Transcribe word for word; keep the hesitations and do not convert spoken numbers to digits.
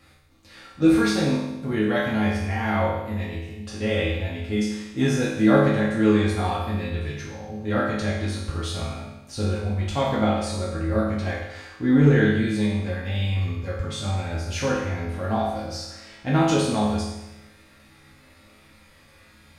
The first thing we recognize now, in any today, in any case, is that the architect really is not an individual. The architect is a persona. So that when we talk about a celebrity architect, we really are using their name, their persona, as the shorthand for an office. And not just an office